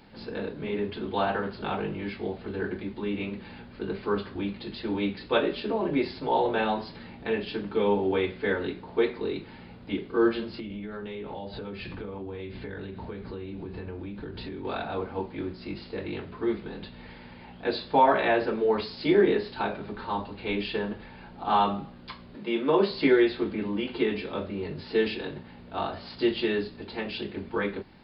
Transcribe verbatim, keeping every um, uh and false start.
It's made into the bladder. It's not unusual for there to be bleeding for the first week to two weeks, but it should only be small amounts and it should go away fairly quickly. The urgency to urinate also should go away fairly quickly within a week or two. Uh, I would hope you would see steady improvement. As far as a more serious type of a complication, um, the most serious would be leakage of the incision. Uh, stitches potentially could break a